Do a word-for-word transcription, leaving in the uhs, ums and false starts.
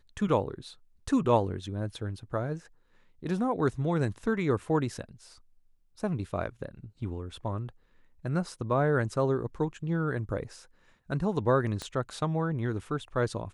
Two dollars. Two dollars, you answer in surprise. It is not worth more than thirty or forty cents. Seventy-five, then, he will respond, and thus the buyer and seller approach nearer in price, until the bargain is struck somewhere near the first price offered.